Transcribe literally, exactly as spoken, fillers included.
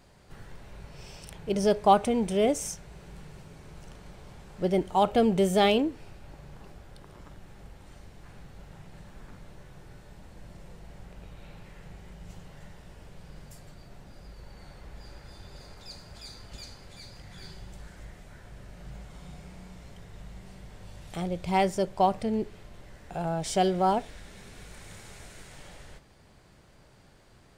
It is a cotton dress with an autumn design. And it has a cotton uh, shalwar.